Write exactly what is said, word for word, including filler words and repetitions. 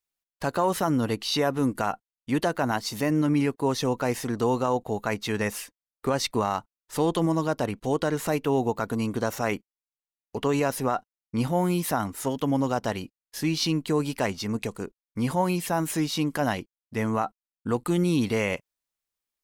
高尾山の歴史や文化、豊かな自然の魅力を紹介する動画を公開中です。詳しくは、そうと物語ポータルサイトをご確認ください。お問い合わせは、日本遺産そうと物語推進協議会事務局、日本遺産推進課内、電話ろくにーぜろ